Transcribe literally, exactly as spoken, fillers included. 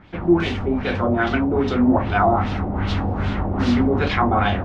กูเห็นภูเก็ตตอนนี้มันดูจนหมดแล้วอ่ะมันไม่รู้จะทำอะไร